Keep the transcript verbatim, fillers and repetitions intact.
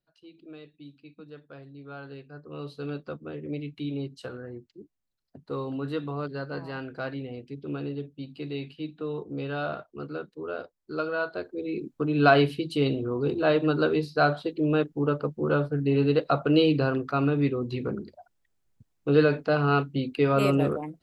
थी कि मैं पीके को जब पहली बार देखा तो मैं उस समय, तब मैं मेरी टीन एज चल रही थी, तो मुझे बहुत ज्यादा हाँ। जानकारी नहीं थी। तो मैंने जब पीके देखी तो मेरा मतलब पूरा लग रहा था कि मेरी पूरी लाइफ ही चेंज हो गई। लाइफ मतलब इस हिसाब से कि मैं पूरा का पूरा फिर धीरे धीरे अपने ही धर्म का मैं विरोधी बन गया। मुझे लगता है हाँ, पीके हे वालों ने भगवान।